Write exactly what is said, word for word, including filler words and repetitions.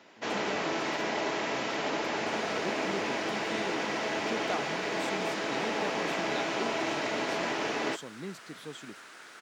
Totalement sollicite l'intervention de la haute juridiction pour son inscription sur le